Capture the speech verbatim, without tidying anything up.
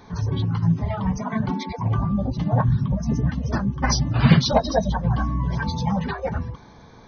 所以是麻烦材料啊、胶带啊、纸材料啊，那都挺多的。我们先去买一件大型的，是我这设计上面的，非常之前我是讨厌的。